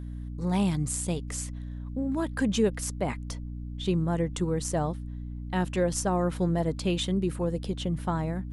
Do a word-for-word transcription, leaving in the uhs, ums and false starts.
"Land sakes, what could you expect?" she muttered to herself, after a sorrowful meditation before the kitchen fire.